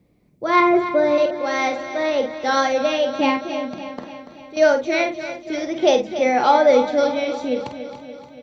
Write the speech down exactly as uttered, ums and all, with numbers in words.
Westlake, Westlake, Dollar Day Camp. Field trip to the kids. Here are all the children's shoes.